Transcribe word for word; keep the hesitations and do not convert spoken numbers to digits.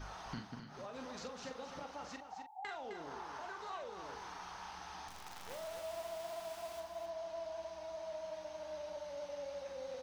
Olha o Luizão chegando pra fazer. Olha o gol!